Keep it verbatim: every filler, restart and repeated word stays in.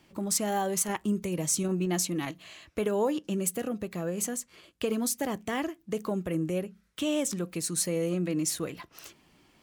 cómo se ha dado esa integración binacional. Pero hoy, en este rompecabezas, queremos tratar de comprender qué es lo que sucede en Venezuela.